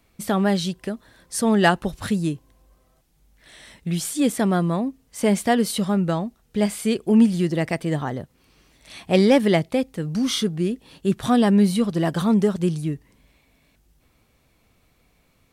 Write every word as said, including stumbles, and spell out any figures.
sans magique, sont là pour prier. Lucie et sa maman s'installent sur un banc placé au milieu de la cathédrale. Elle lève la tête, bouche bée, et prend la mesure de la grandeur des lieux.